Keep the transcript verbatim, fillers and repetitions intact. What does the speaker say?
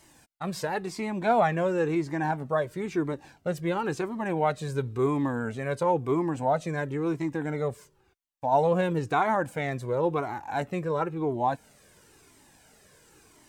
I'm sad to see him go. I know that he's going to have a bright future, but let's be honest. Everybody watches the boomers. You know, it's all boomers watching that. Do you really think they're going to go f- follow him? His diehard fans will, but I, I think a lot of people watch.